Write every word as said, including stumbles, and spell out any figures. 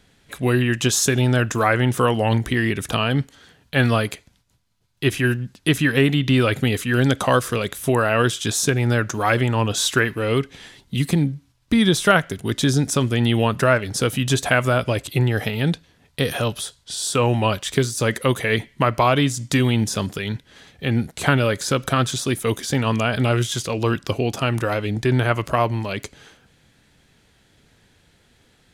where you're just sitting there driving for a long period of time. And like, if you're, if you're A D D like me, if you're in the car for like four hours, just sitting there driving on a straight road, you can be distracted, which isn't something you want driving. So if you just have that like in your hand, it helps so much, because it's like, okay, my body's doing something, and kind of like subconsciously focusing on that. And I was just alert the whole time driving, didn't have a problem like